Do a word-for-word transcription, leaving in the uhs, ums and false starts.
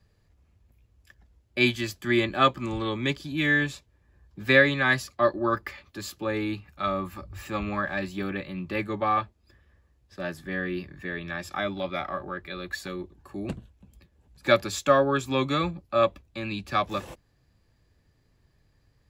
Ages three and up in the little Mickey ears. Very nice artwork display of Fillmore as Yoda in Dagobah. So that's very, very nice. I love that artwork. It looks so cool. It's got the Star Wars logo up in the top left.